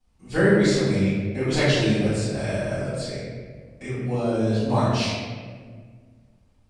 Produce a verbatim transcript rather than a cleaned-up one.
Very recently, it was actually let's uh, let's see, it was March.